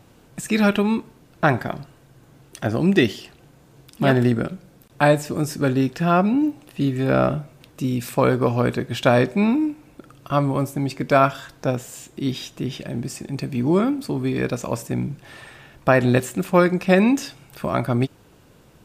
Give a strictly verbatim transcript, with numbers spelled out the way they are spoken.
Es geht heute um Anka, also um dich, meine ja. Liebe. Als wir uns überlegt haben, wie wir die Folge heute gestalten, haben wir uns nämlich gedacht, dass ich dich ein bisschen interviewe, so wie ihr das aus den beiden letzten Folgen kennt, wo Anka mich